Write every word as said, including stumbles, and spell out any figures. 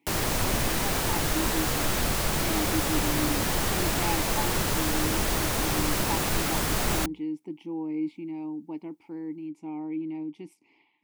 The joys, you know, what their prayer needs are, you know, just